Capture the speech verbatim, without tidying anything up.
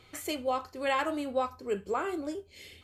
I say walk through it, I don't mean walk through it blindly.